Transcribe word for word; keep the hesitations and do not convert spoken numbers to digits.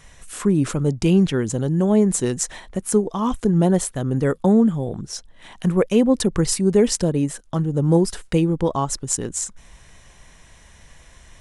free from the dangers and annoyances that so often menace them in their own homes, and were able to pursue their studies under the most favorable auspices.